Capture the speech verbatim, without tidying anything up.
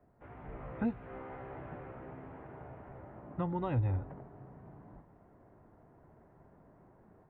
え？なんもないよね。